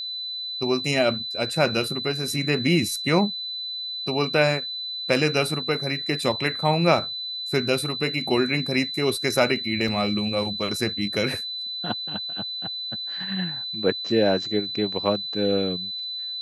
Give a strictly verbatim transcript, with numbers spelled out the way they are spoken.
तो बोलती हैं अब अच्छा दस रुपए से सीधे बीस क्यों? तो बोलता है पहले दस रुपए खरीद के चॉकलेट खाऊंगा, फिर दस रुपए की कोल्ड ड्रिंक खरीद के उसके सारे कीड़े मार लूंगा ऊपर से पीकर। बच्चे आजकल के बहुत